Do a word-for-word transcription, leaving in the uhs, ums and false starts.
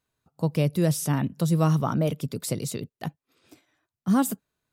kokee työssään tosi vahvaa merkityksellisyyttä. Haastattelussa